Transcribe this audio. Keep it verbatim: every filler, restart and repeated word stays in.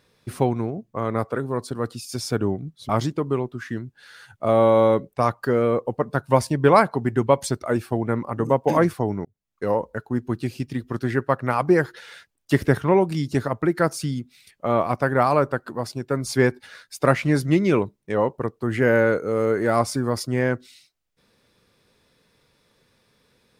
iPhoneu na trh v roce dva tisíce sedm, září to bylo, tuším, tak, tak vlastně byla jakoby doba před iPhonem a doba po iPhoneu, jo, jakoby po těch chytrých, protože pak náběh těch technologií, těch aplikací uh, a tak dále, tak vlastně ten svět strašně změnil, jo, protože uh, já si vlastně